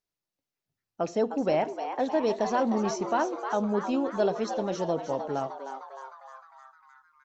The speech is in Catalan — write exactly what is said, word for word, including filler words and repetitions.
El seu cobert esdevé casal municipal amb motiu de la festa major del poble.